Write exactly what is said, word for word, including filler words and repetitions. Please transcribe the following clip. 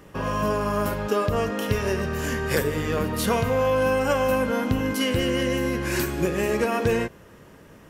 어떻게 헤어졌는지 내가